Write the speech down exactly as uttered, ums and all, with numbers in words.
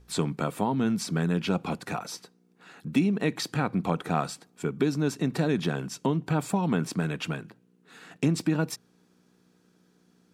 zum Performance Manager Podcast, dem Expertenpodcast für Business Intelligence und Performance Management. Inspiration